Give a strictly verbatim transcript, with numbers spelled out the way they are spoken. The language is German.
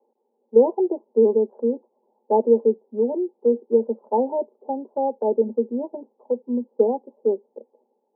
Während des Bürgerkriegs war die Region durch ihre Freiheitskämpfer bei den Regierungstruppen sehr gefürchtet.